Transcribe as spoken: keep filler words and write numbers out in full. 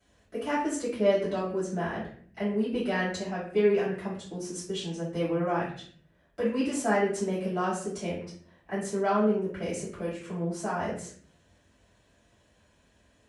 The Kaffirs declared the dog was mad, and we began to have very uncomfortable suspicions that they were right. But we decided to make a last attempt, and surrounding the place approached from all sides.